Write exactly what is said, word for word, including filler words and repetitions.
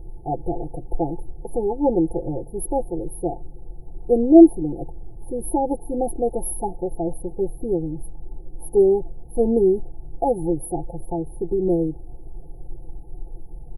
a delicate point for a woman to urge, especially so. In mentioning it, she saw that she must make a sacrifice of her feelings. Still, for me, every sacrifice should be made.